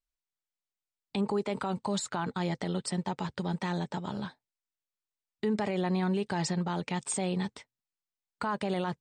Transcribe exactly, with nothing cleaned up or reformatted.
En kuitenkaan koskaan ajatellut sen tapahtuvan tällä tavalla. Ympärilläni on likaisen valkeat seinät. Kaakelilattia